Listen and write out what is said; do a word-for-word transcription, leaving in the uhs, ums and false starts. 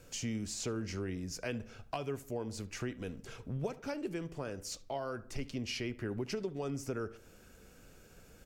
to surgeries and other forms of treatment. What kind of implants are taking shape here? Which are the ones that are